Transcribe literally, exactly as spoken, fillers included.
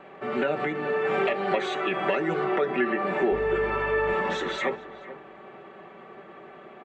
Namin ang mas ibayong paglilingkod sa